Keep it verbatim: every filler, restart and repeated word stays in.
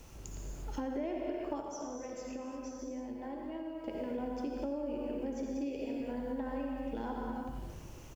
Are there food courts or restaurants near Nanyang Technological University Alumni Club?